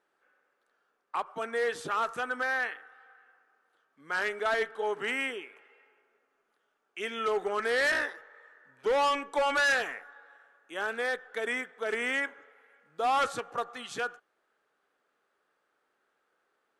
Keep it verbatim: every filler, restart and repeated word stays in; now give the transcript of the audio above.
अपने शासन में महंगाई को भी इन लोगों ने दो अंकों में यानी करीब करीब दस प्रतिशत